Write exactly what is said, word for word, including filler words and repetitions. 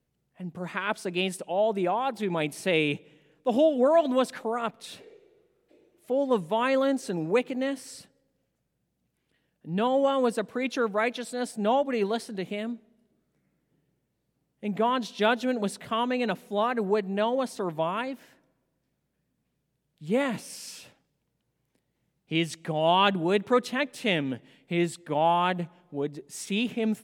And perhaps against all the odds, we might say, the whole world was corrupt, full of violence and wickedness. Noah was a preacher of righteousness. Nobody listened to him. And God's judgment was coming in a flood. Would Noah survive? Yes. His God would protect him. His God would see him